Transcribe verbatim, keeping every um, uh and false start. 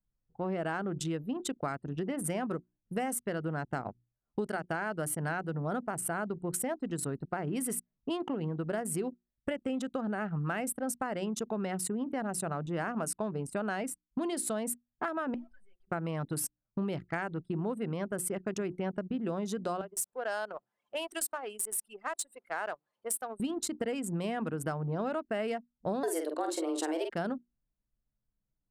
Ocorrerá no dia vinte e quatro de dezembro, véspera do Natal. O tratado, assinado no ano passado por cento e dezoito países, incluindo o Brasil, pretende tornar mais transparente o comércio internacional de armas convencionais, munições, armamentos e equipamentos, um mercado que movimenta cerca de oitenta bilhões de dólares por ano. Entre os países que ratificaram estão vinte e três membros da União Europeia, onze do continente americano